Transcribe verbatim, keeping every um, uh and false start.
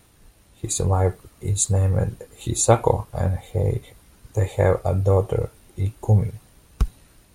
His wife is named Hisako and he, they have a daughter, Ikumi.